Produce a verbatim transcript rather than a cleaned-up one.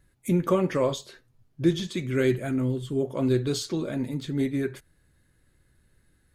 In contrast, digitigrade animals walk on their distal and intermediate